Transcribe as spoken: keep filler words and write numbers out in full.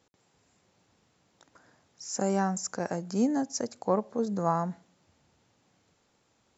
саянская одиннадцать корпус два